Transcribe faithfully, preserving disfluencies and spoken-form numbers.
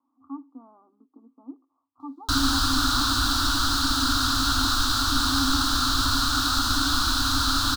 France, euh, le téléphonique. Franchement,